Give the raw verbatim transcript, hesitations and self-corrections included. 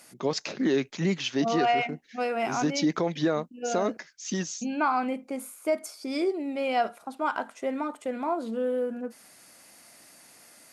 Grosse cli- clique, je vais dire. Ouais, ouais, ouais. Vous On étiez est, combien? euh, Cinq? Six? non, on était sept filles, mais euh, franchement, actuellement, actuellement, je ne